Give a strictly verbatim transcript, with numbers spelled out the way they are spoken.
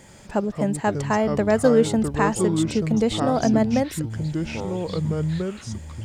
Republicans have tied the resolution's passage to conditional amendments